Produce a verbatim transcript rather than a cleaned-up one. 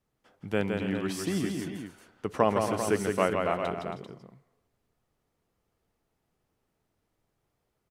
Then do you receive the promises signified in baptism?